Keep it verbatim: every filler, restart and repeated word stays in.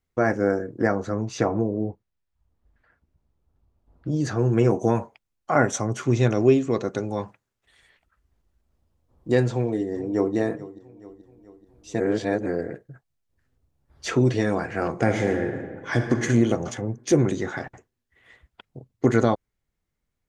盖着两层小木屋，一层没有光，二层出现了微弱的灯光，烟囱里有烟，现实在是秋天晚上，但是还不至于冷成这么厉害。不知道